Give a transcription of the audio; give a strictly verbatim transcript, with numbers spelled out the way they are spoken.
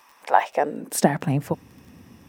like and start playing football.